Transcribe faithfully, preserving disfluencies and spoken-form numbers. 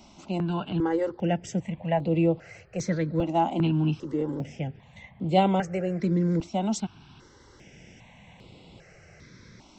siendo el mayor colapso circulatorio que se recuerda en el municipio de Murcia. Ya más de veinte mil murcianos